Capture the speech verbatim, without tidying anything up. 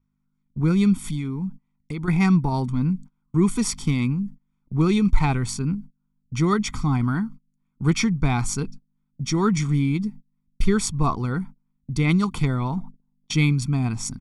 William Few, Abraham Baldwin, Rufus King, William Patterson, George Clymer, Richard Bassett, George Reed, Pierce Butler, Daniel Carroll, James Madison.